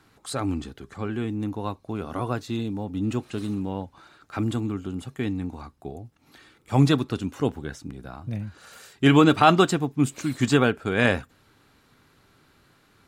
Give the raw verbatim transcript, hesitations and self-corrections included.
국사 문제도 걸려 있는 것 같고 여러 가지 뭐 민족적인 뭐 감정들도 좀 섞여 있는 것 같고 경제부터 좀 풀어보겠습니다. 네. 일본의 반도체 부품 수출 규제 발표에